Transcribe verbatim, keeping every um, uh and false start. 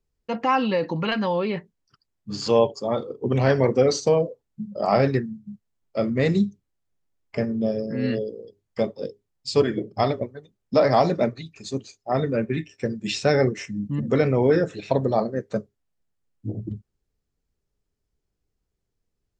ده بتاع القنبله النوويه. بالظبط. ع- اوبنهايمر ده يا اسطى عالم الماني. كان امم. آه، كان آه، سوري، عالم الماني، لا عالم امريكي، سوري، عالم امريكي كان بيشتغل في امم. القنبله النوويه في الحرب العالميه الثانيه.